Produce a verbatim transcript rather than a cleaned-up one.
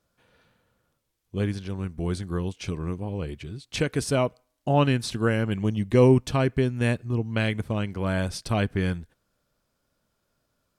Ladies and gentlemen, boys and girls, children of all ages, check us out on Instagram, and when you go type in that little magnifying glass, type in